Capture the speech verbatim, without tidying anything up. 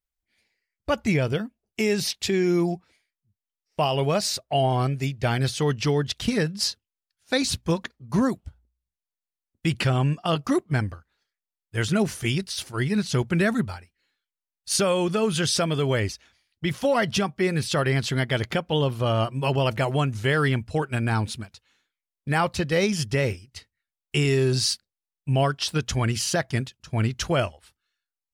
But the other is to follow us on the Dinosaur George Kids Facebook group. Become a group member. There's no fee. It's free and it's open to everybody. So those are some of the ways. Before I jump in and start answering, I got a couple of, uh, well, I've got one very important announcement. Now, today's date is March the twenty-second, twenty twelve.